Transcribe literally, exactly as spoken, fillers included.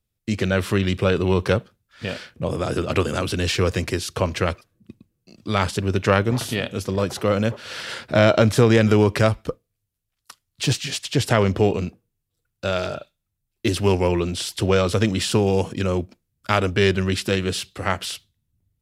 he can now freely play at the World Cup. Yeah, not that, that I don't think that was an issue. I think his contract lasted with the Dragons yeah. as the lights go out in it uh, until the end of the World Cup. Just, just, just how important uh, is Will Rowlands to Wales? I think we saw, you know, Adam Beard and Rhys Davies perhaps